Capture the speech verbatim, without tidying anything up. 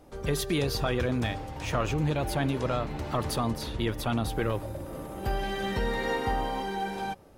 S B S հայերենն է, շարժուն հեռացայինի վրա, առցանց եւ ցանասպիրով։